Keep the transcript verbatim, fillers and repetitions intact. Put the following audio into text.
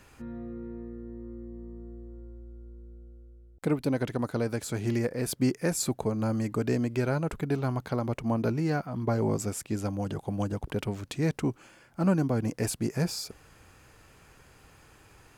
Karibu tena katika makala idhaa Kiswahili ya S B S. Uko na Migode Migerano tukiendelea makala ambayo tumeandalia, ambayo wazasikiza moja kwa moja kupitia tovuti yetu, anwani ambayo ni S B S